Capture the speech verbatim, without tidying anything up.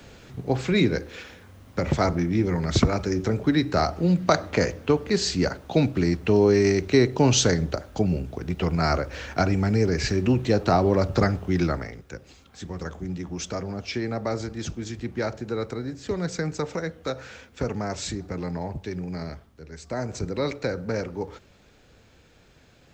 offrire, per farvi vivere una serata di tranquillità, un pacchetto che sia completo e che consenta comunque di tornare a rimanere seduti a tavola tranquillamente. Si potrà quindi gustare una cena a base di squisiti piatti della tradizione senza fretta, fermarsi per la notte in una delle stanze dell'albergo